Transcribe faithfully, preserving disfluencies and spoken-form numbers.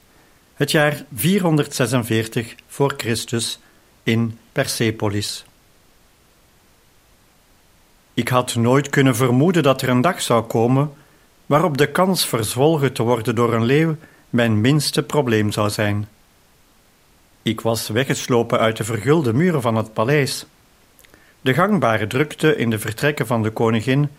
Het jaar vierhonderdzesenveertig voor Christus in Persepolis. Ik had nooit kunnen vermoeden dat er een dag zou komen waarop de kans verzwolgen te worden door een leeuw mijn minste probleem zou zijn. Ik was weggeslopen uit de vergulde muren van het paleis. De gangbare drukte in de vertrekken van de koningin